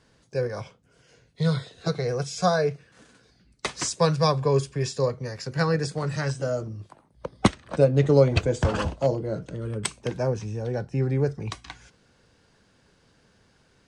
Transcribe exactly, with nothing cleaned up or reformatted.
There we go. You know, okay, let's try SpongeBob Goes Prehistoric next. Apparently this one has the um, the Nickelodeon fist on it. Oh, look at that. That, that was easy. I got the D V D with me.